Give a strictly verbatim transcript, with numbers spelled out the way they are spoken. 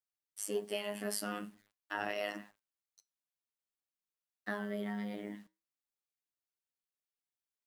Sí, tienes razón. A ver, a ver, a ver.